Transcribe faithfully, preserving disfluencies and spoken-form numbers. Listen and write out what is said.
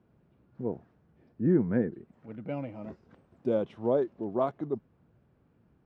Well, you maybe. With the bounty hunter. That's right. We're rocking the